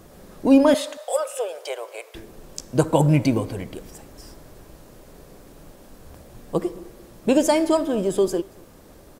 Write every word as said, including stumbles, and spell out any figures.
we must also interrogate the cognitive authority of science, okay? Because science also is a social